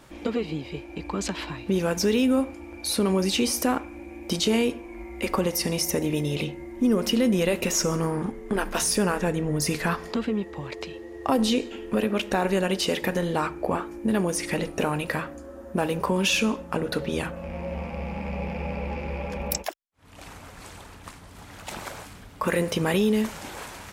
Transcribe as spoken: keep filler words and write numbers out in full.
Dove vivi e cosa fai? Vivo a Zurigo, sono musicista, D J e collezionista di vinili. Inutile dire che sono un'appassionata di musica. Dove mi porti? Oggi vorrei portarvi alla ricerca dell'acqua nella musica elettronica, dall'inconscio all'utopia. Correnti marine,